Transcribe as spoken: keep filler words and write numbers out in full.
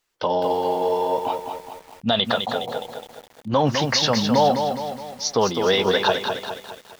と、何かこう、ノンフィクションのストーリーを英語で書いて